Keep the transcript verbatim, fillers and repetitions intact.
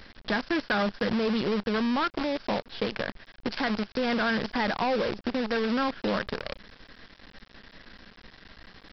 Just herself, but maybe it was the remarkable salt shaker, which had to stand on its head always, because there was no floor to it.